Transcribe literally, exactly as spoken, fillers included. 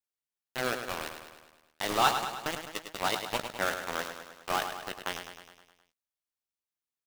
Territory. A license plate displays what territory rights pertain.